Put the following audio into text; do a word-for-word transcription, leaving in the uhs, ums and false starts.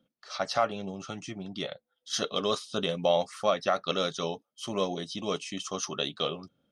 卡恰林农村居民点是俄罗斯联邦伏尔加格勒州苏罗维基诺区所属的一个